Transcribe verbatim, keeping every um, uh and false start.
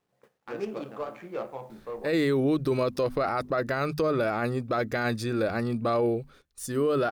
I mean, if got three or four people. Eye wo domoto fe akpa ganto le anyigba ganji le anyigbawo ti wo le